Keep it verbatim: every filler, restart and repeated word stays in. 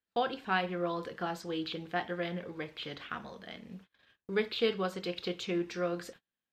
forty-five-year-old Glaswegian veteran Richard Hamilton. Richard was addicted to drugs